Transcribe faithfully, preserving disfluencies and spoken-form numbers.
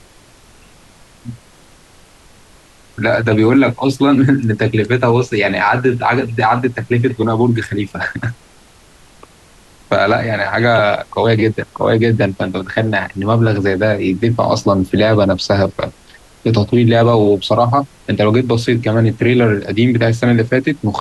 لا ده بيقول لك اصلا ان تكلفتها وصل يعني عدت عدت عدت تكلفه بناء برج خليفه. فلا يعني حاجه قويه جدا قويه جدا. فانت متخيل ان مبلغ زي ده يدفع اصلا في لعبه نفسها، في تطوير لعبه. وبصراحه انت لو جيت بصيت كمان التريلر القديم بتاع السنه اللي فاتت